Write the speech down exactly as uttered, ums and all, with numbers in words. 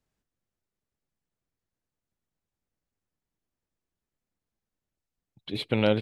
Ich bin ehrlich